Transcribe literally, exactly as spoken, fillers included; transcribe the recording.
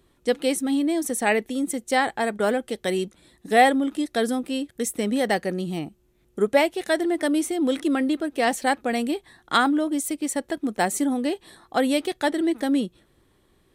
जबकि इस महीने उसे साढ़े तीन से चार अरब डॉलर के करीब गैर मुल्की कर्जों की किस्तें भी अदा करनी हैं। रुपए की कदर में कमी से मुल्की मंडी पर क्या असरात पड़ेंगे, आम लोग इससे किस हद तक मुतासिर होंगे और यह कि कदर में कमी